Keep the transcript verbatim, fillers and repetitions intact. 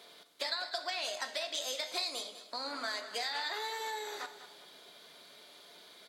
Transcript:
Get out the way, a baby ate a penny. Oh my God.